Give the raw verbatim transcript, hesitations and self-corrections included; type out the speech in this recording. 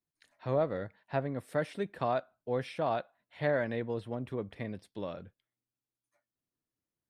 However, having a freshly caught or shot hare enables one to obtain its blood.